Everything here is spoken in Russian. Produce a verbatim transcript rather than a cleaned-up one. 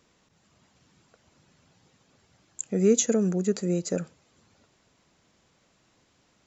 вечером будет ветер